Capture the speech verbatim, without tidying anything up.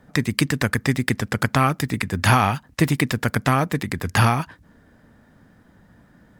titikita-taka, titikita-taka-ta, titikita-dha, titikita-taka-ta, titikita-dha.